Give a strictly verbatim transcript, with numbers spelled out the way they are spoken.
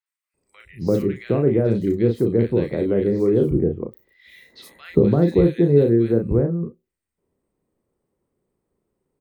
But it's not a guarantee. Just to guesswork, I'd like anybody else to guesswork. So my question here is that when